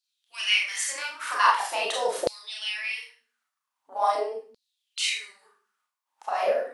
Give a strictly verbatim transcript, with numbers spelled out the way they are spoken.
Were they listening for that fatal formulary? One, two, fire.